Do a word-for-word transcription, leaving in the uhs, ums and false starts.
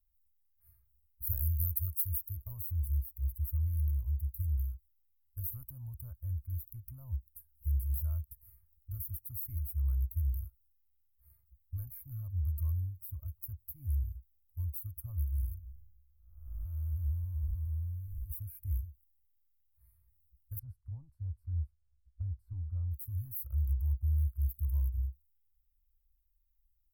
Verändert hat sich die Außensicht auf die Familie und die Kinder. Es wird der Mutter endlich geglaubt, wenn sie sagt, das ist zu viel für meine Kinder. Menschen haben begonnen zu akzeptieren und zu tolerieren. Verstehen. Es ist grundsätzlich ein Zugang zu Hilfsangeboten möglich geworden.